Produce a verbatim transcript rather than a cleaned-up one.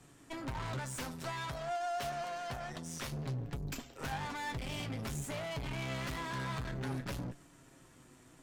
Bought us some flowers, write my name in the sand.